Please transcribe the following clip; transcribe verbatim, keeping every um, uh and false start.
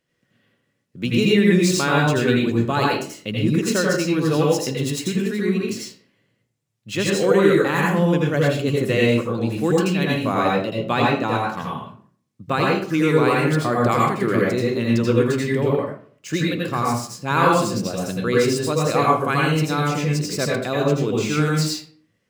Begin your new smile journey with Byte, and you can start seeing results in just two to three weeks. Just order your at-home impression kit today for only fourteen ninety-five at byte dot com. Byte clear aligners are doctor-directed and delivered to your door. Treatment costs thousands less than braces, plus they offer financing options, accept eligible insurance.